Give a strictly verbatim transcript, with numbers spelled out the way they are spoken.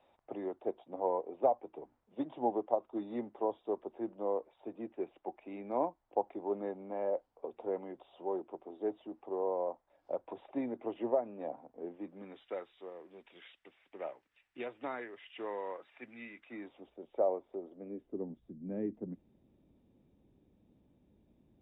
пріоритетного запиту. В іншому випадку їм просто потрібно сидіти спокійно, поки вони не отримують свою пропозицію про постійне проживання від Міністерства внутрішніх справ. Я знаю, що сім'ї, які зустрічалися з міністром Сідней та